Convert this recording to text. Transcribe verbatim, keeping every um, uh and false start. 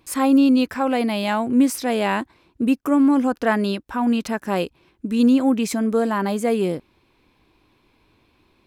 शाइनीनि खावलायनायाव, मिश्राया विक्रम मल्हत्रानि फावनि थाखाय बिनि अ'डिशनबो लानाय जायो।